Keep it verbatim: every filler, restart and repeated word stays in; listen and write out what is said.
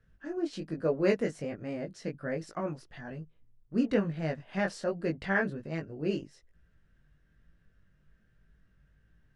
I wish you could go with us, Aunt Madge, said Grace, almost pouting. We don't have half so good times with Aunt Louise.